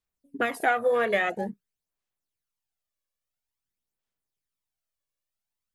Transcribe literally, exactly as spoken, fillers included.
Mas dava uma olhada.